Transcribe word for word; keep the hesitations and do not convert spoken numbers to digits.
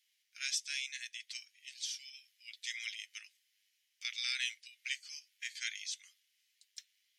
Resta inedito il suo ultimo libro, Parlare in pubblico e carisma.